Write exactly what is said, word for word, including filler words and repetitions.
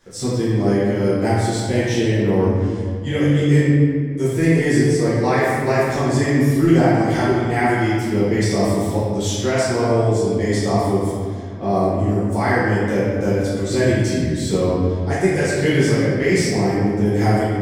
something like uh, not suspension, or you know, and the thing is, it's like life life comes in through that. Like, how do we navigate through it based off of the stress levels and based off of um, your environment that, that it's presenting to you. So I think that's good as like a baseline, than having